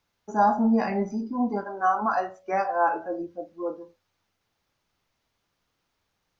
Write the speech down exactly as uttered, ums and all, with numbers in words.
besaßen hier eine Siedlung, deren Name als Gerra überliefert wurde.